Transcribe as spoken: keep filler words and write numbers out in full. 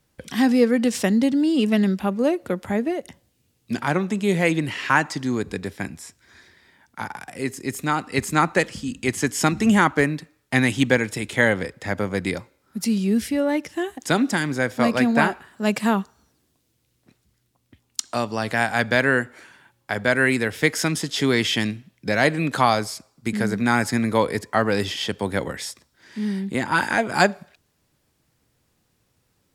Have you ever defended me, even in public or private? No, I don't think you even had to do with the defense. Uh, it's it's not it's not that he it's that something happened and that he better take care of it type of a deal. Do you feel like that? Sometimes I felt like, like that. What? Like how? Of like I, I better I better either fix some situation that I didn't cause because mm. if not, it's gonna go. It's our relationship will get worse. Mm. Yeah, I, I've. I've